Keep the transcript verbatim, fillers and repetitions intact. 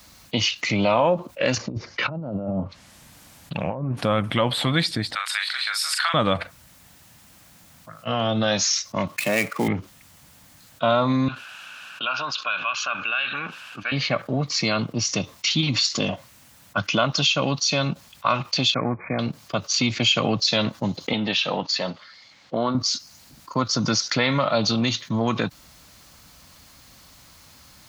Ich glaube, es ist Kanada. Und da glaubst du richtig, tatsächlich, es ist Kanada. Ah, nice. Okay, cool. Ähm, lass uns bei Wasser bleiben. Welcher Ozean ist der tiefste? Atlantischer Ozean, Arktischer Ozean, Pazifischer Ozean und Indischer Ozean. Und kurzer Disclaimer, also nicht wo der